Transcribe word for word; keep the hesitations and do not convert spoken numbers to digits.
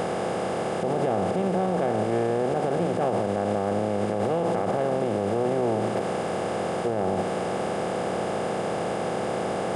怎么讲？乒乓感觉那个力道很难拿捏，有时候打太用力，有时候又，对啊。